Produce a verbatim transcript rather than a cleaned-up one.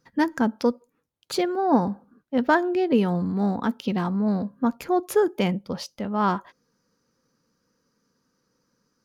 なんかどっちも、エヴァンゲリオンもアキラも、ま、共通点としては